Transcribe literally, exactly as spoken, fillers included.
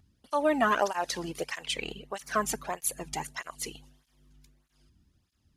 People were not allowed to leave the country, with consequence of death penalty.